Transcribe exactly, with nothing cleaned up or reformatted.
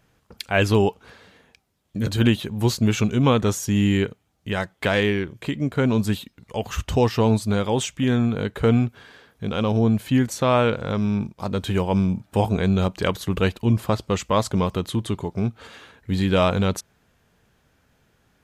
Also natürlich wussten wir schon immer, dass sie ja geil kicken können und sich auch Torchancen herausspielen äh, können in einer hohen Vielzahl. Ähm, hat natürlich auch am Wochenende, habt ihr absolut recht, unfassbar Spaß gemacht, dazu zu gucken, wie sie da in der